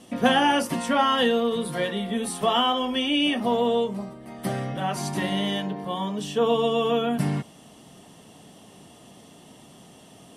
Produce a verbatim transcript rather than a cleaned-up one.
Past the trials, ready to swallow me whole, and I stand upon the shore.